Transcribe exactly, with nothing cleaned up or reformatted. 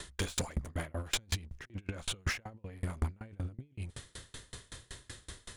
disliked the manner since he treated us so shabbily on the night of the meeting.